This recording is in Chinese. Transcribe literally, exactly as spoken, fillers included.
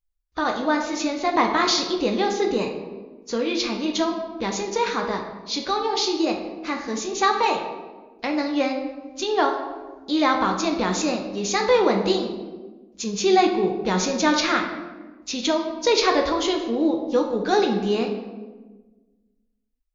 报一万四千三百八十一点六四点。昨日产业中表现最好的是公用事业和核心消费，而能源、金融、医疗保健表现也相对稳定，景气类股表现较差，其中最差的通讯服务由谷歌领跌。